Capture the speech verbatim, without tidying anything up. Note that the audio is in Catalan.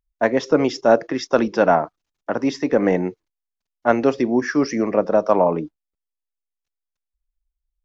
Aquesta amistat cristal·litzarà, artísticament, en dos dibuixos i un retrat a l'oli.